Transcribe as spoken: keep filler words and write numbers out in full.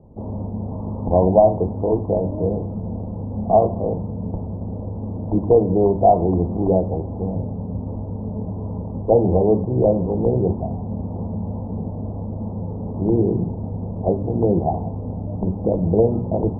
भगवान को छोड़ करके और इतर देवता को जो पूजा करते हैं, तब भगवती अंत नहीं लेता, ये अल्प मेघा, इसका ब्रेन